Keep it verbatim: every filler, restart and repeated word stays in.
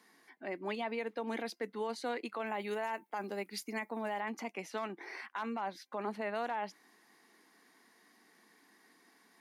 eh, muy abierto, muy respetuoso y con la ayuda tanto de Cristina como de Arantxa, que son ambas conocedoras